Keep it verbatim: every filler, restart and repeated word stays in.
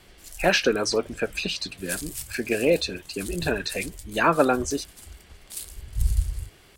Hersteller sollten verpflichtet werden, für Geräte, die am Internet hängen, jahrelang sicher